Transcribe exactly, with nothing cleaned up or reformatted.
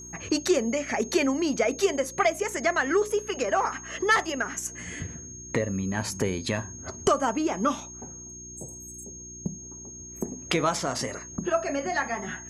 Y quien deja, y quien humilla, y quien desprecia se llama Lucy Figueroa. Nadie más. ¿Terminaste ya? Todavía no. ¿Qué vas a hacer? Lo que me dé la gana.